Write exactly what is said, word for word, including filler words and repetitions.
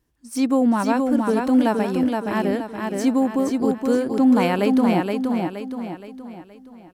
जिबौ माबाफोरबो दंलाबायो आरो जिबौबो उदबो दंनायालाय दङ।